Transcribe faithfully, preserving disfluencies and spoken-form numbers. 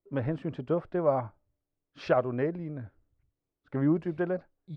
med hensyn til duft, det var Chardonnay-lignende. Skal vi uddybe det lidt?